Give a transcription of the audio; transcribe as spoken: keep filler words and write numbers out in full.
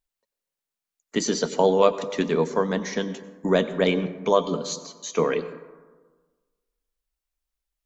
This is a follow-up to the aforementioned Red Rain Bloodlust story.